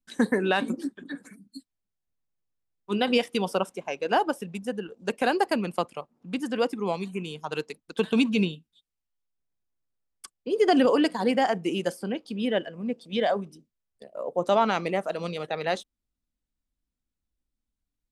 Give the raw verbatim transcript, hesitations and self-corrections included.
لا والنبي يا اختي ما صرفتي حاجه، لا بس البيتزا دل... ده الكلام ده كان من فتره، البيتزا دلوقتي ب اربعمية جنيه حضرتك، ب تلتمية جنيه. ايه دي؟ ده اللي بقول لك عليه ده قد ايه؟ ده الصينيه الكبيره الالمونيا الكبيره قوي دي. وطبعا اعمليها في المونيا، ما تعملهاش